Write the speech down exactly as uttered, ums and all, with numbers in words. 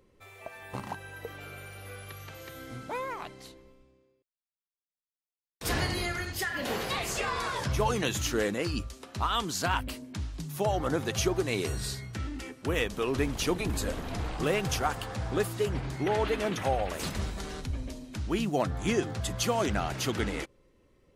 Join us, trainee. I'm Zach, foreman of the Chuggineers. We're building Chuggington, laying track, lifting, loading and hauling. We want you to join our Chuggineers.